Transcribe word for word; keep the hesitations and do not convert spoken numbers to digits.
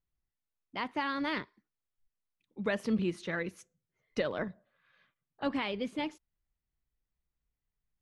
That's that on that. Rest in peace, Jerry Stiller. Okay, this next